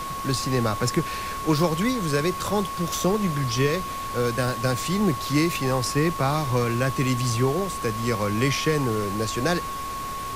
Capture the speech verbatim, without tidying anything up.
le cinéma? Parce qu'aujourd'hui, vous avez trente pour cent du budget euh, d'un, d'un film qui est financé par euh, la télévision, c'est-à-dire les chaînes nationales